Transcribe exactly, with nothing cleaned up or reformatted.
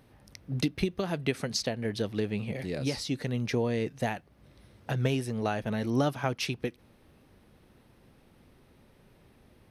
people have different standards of living here. Yes. yes, you can enjoy that amazing life, and I love how cheap it